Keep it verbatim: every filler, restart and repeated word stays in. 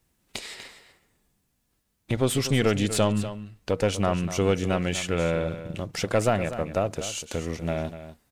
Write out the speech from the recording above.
Nieposłuszni rodzicom, to też nam przywodzi na myśl no, przekazania, prawda? Też te różne